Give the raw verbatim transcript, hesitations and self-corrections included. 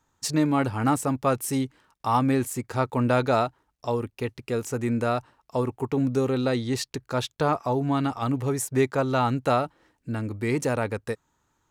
ವಂಚ್ನೆ ಮಾಡ್ ಹಣ ಸಂಪಾದ್ಸಿ ಆಮೇಲ್ ಸಿಕ್ಕಾಕೊಂಡಾಗ ಅವ್ರ್ ಕೆಟ್ ಕೆಲ್ಸದಿಂದ ಅವ್ರ್ ಕುಟುಂಬ್ದೋರೆಲ್ಲ ಎಷ್ಟ್ ಕಷ್ಟ, ಅವ್ಮಾನ ಅನುಭವಿಸ್ಬೇಕಲ್ಲ ಅಂತ ನಂಗ್ ಬೇಜಾರಾಗತ್ತೆ.